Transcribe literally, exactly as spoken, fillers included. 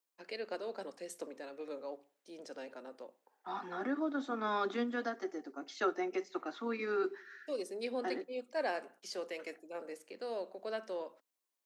書けるかどうかのテストみたいな部分が大きいんじゃないかなと。あ、なるほど。その順序立ててとか起承転結とかそういう。そうですね。日本的に言ったら起承転結なんですけど、ここだと